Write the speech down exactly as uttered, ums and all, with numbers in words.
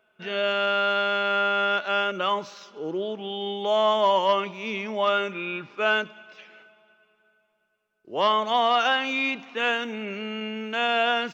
جاء نصر الله والفتح ورأيت الناس